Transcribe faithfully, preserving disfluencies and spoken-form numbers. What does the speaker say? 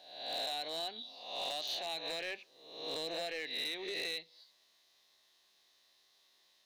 কারওয়ান বাদশাহ আকবরের দরবারের ডিউটিতে